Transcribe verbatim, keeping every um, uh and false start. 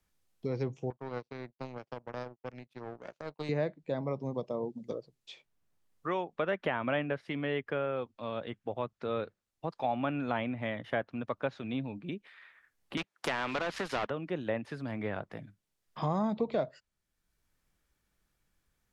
तो ऐसे फोटो ऐसे एकदम वैसा बड़ा ऊपर नीचे हो, वैसा कोई है कैमरा तुम्हें पता हो, मतलब ऐसा कुछ? ब्रो पता है कैमरा इंडस्ट्री में एक अ, एक बहुत अ, बहुत कॉमन लाइन है, शायद तुमने पक्का सुनी होगी, कि कैमरा से ज्यादा उनके लेंसेज महंगे आते हैं। हाँ तो क्या।